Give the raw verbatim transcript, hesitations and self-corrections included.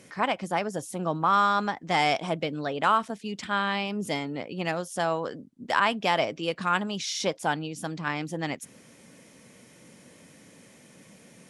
credit because I was a single mom that had been laid off a few times. And, you know, so I get it. The economy shits on you sometimes, and then it's